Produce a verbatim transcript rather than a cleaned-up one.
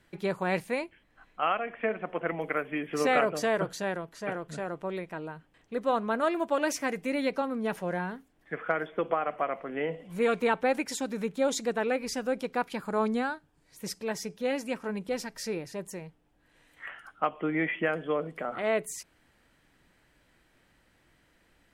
Εκεί έχω έρθει. Άρα ξέρεις από θερμοκρασίες εδώ ξέρω, κάτω. Ξέρω, ξέρω, ξέρω, ξέρω, πολύ καλά. Λοιπόν, Μανώλη μου, πολλά συγχαρητήρια για ακόμη μια φορά. Σε ευχαριστώ πάρα πάρα πολύ. Διότι απέδειξες ότι δικαίως συγκαταλέγεις εδώ και κάποια χρόνια στις κλασικές διαχρονικές αξίες, έτσι. Από το δύο χιλιάδες δώδεκα. Έτσι.